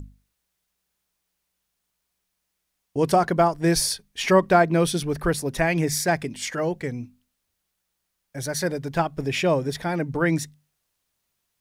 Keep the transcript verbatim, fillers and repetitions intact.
We'll talk about this stroke diagnosis with Chris Letang, his second stroke. And as I said at the top of the show, this kind of brings